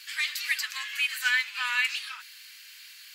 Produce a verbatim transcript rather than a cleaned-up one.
Print printed locally, designed by me.